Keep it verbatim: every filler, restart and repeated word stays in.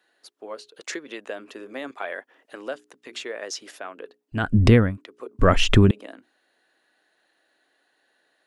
Sporst attributed them to the vampire and left the picture as he found it, not daring to put brush to it again.